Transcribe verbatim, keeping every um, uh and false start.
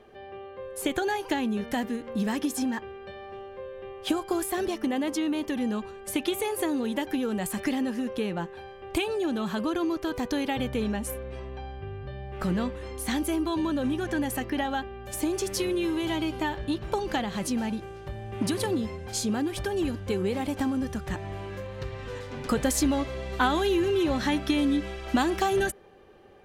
瀬戸内海に浮かぶ岩木島。標高さんびゃくななじゅうメートルの積仙山を抱くような桜の風景は天女の羽衣と例えられています。このさんぜんぼんもの見事な桜は戦時中に植えられたいっぽんから始まり、徐々に島の人によって植えられたものとか。今年も青い海を背景に満開の